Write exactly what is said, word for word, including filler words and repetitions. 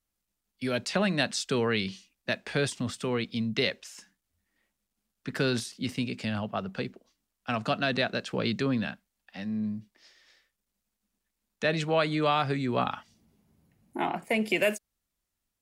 you are telling that story, that personal story in depth because you think it can help other people. And I've got no doubt that's why you're doing that. And that is why you are who you are. Oh, thank you. That's